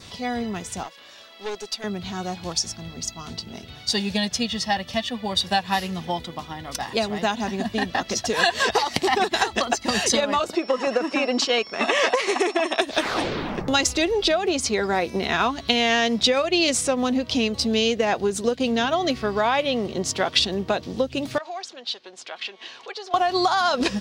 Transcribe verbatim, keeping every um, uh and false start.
carrying myself will determine how that horse is going to respond to me. So you're going to teach us how to catch a horse without hiding the halter behind our backs, Yeah, right? Without having a feed bucket, too. Okay, let's go to Yeah, it. Most people do the feed and shake thing. My student Jody's here right now, and Jody is someone who came to me that was looking not only for riding instruction, but looking for horsemanship instruction, which is what I love.